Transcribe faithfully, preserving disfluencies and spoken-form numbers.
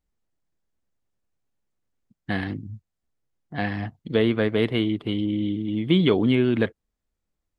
À, à vậy vậy vậy thì thì ví dụ như lịch